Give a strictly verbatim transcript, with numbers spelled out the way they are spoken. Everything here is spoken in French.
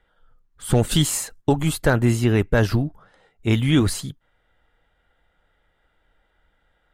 Son fils Augustin-Désiré Pajou est lui aussi